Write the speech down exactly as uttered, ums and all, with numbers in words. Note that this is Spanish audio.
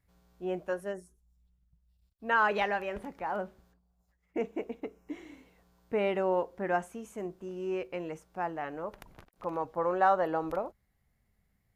Y entonces, no, ya lo habían sacado. Pero, pero así sentí en la espalda, ¿no? Como por un lado del hombro.